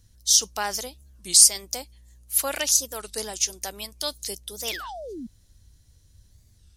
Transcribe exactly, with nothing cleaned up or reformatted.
Su padre, Vicente, fue regidor del ayuntamiento de Tudela.